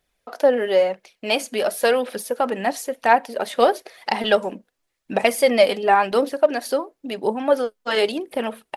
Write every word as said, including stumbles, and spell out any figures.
أكتر ناس بيأثّروا في الثقة بالنفس بتاعة الأشخاص أهلهم، باحس إن اللي عندهم ثقة بنفسهم بيبقوا هُم صغيّرين كانوا ف